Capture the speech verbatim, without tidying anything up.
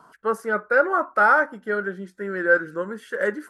Tipo assim, até no ataque, que é onde a gente tem melhores nomes, é difícil